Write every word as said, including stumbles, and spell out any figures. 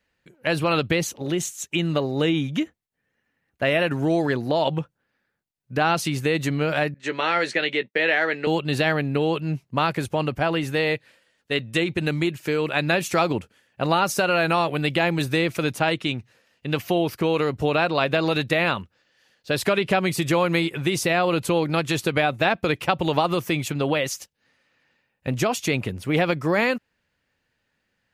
as one of the best lists in the league. They added Rory Lobb. Darcy's there. Jamar, uh, Jamar is going to get better. Aaron Norton is Aaron Norton. Marcus Bontempelli's there. They're deep in the midfield, and they've struggled. And last Saturday night, when the game was there for the taking in the fourth quarter at Port Adelaide, they let it down. So Scotty Cummings to join me this hour to talk not just about that, but a couple of other things from the West. And Josh Jenkins, we have a grand...